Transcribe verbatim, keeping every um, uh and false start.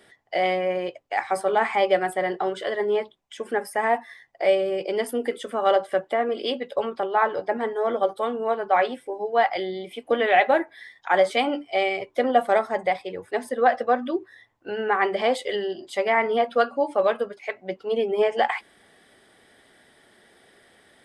آه، حصل لها حاجة مثلا أو مش قادرة إن هي تشوف نفسها، آه، الناس ممكن تشوفها غلط، فبتعمل إيه؟ بتقوم مطلعة اللي قدامها إن هو الغلطان وهو اللي ضعيف وهو اللي فيه كل العبر، علشان آه، تملى فراغها الداخلي. وفي نفس الوقت برضو ما عندهاش الشجاعة إن هي تواجهه، فبرضو بتحب بتميل إن هي لا